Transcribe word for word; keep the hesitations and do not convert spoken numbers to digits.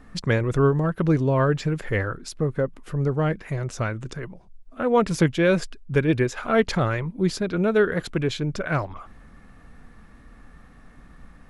The man with a remarkably large head of hair spoke up from the right-hand side of the table. I want to suggest that it is high time we sent another expedition to Alma.